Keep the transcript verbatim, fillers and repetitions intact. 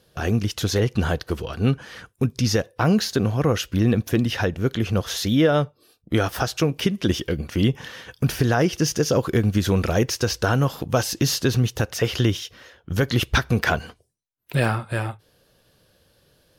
eigentlich zur Seltenheit geworden. Und diese Angst in Horrorspielen empfinde ich halt wirklich noch sehr, ja, fast schon kindlich irgendwie. Und vielleicht ist das auch irgendwie so ein Reiz, dass da noch was ist, das mich tatsächlich wirklich packen kann. Ja, ja.